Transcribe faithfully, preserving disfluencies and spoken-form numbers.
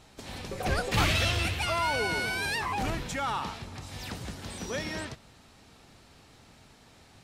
Oh, good job. Player